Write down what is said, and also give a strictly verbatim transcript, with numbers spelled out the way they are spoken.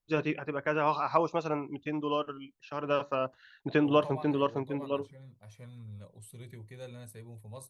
دي هت- هتبقى كذا، هحوش مثلا ميتين دولار الشهر ده، ف ميتين هو دولار في ميتين طبعا دولار في هو ميتين طبعا دولار عشان عشان اسرتي وكده اللي انا سايبهم في مصر،